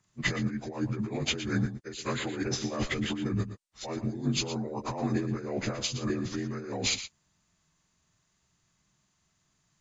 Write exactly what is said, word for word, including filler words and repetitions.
can be quite debilitating, especially if left untreated. Fight wounds are more common in male cats than in females.